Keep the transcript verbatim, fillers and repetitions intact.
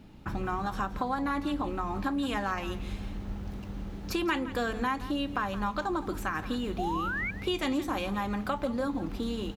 ของน้องแล้วค่ะเพราะว่าหน้าที่ของน้องถ้ามีอะไรที่มันเกินหน้าที่ไปน้องก็ต้องมาปรึกษาพี่อยู่ดีพี่จะนิสัยยังไงมันก็เป็นเรื่องของพี่